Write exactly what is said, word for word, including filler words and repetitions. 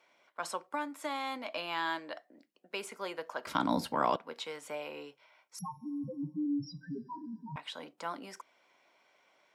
Russell Brunson and basically the ClickFunnels world, which is a actually don't use